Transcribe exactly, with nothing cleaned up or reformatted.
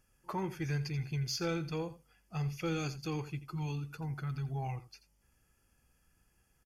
Confident in himself though, and felt as though he could conquer the world.